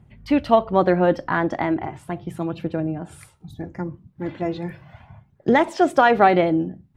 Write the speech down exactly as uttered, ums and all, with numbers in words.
to talk motherhood and M S. Thank you so much for joining us. Most welcome. My pleasure. Let's just dive right in.